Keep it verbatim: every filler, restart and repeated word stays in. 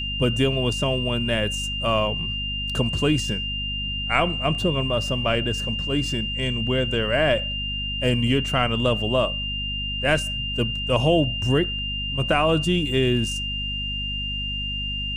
but dealing with someone that's um, complacent. I'm I'm talking about somebody that's complacent in where they're at, and you're trying to level up. That's the the whole brick mythology is